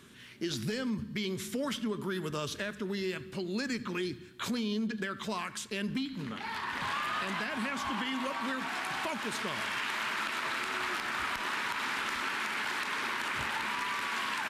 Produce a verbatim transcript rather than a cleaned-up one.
is them being forced to agree with us after we have politically cleaned their clocks and beaten them. And that has to be what we're focused on.